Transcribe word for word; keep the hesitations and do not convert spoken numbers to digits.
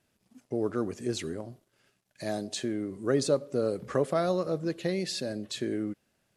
border with Israel and to raise up the profile of the case and to